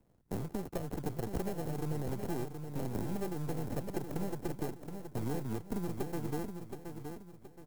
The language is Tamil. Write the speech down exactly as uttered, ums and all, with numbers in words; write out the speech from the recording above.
பிரச்சனை வராதுன்னு நினைச்சு எப்படி